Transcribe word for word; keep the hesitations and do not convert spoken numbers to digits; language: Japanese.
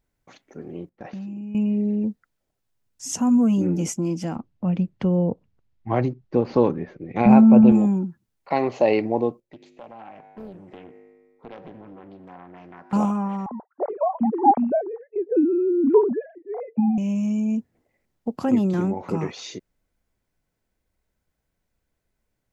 普通に行ったえし。ー、寒いうん。んですね、じゃあ、割と。割とそうですね。あ、うーやっぱでも、ん。関西戻ってきたら、やっぱ全然比べ物にならないなとは。ああ、えー、他に雪も降るなんか、し。